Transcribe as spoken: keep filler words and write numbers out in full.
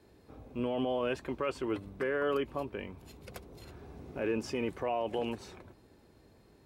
normal. This compressor was barely pumping. I didn't see any problems.